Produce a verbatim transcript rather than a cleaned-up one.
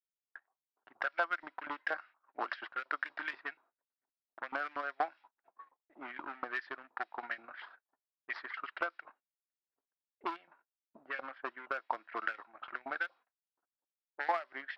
quitar la vermiculita o el sustrato que utilicen, poner nuevo y humedecer un poco menos ese sustrato, y ya nos ayuda a controlar más la humedad, o abrir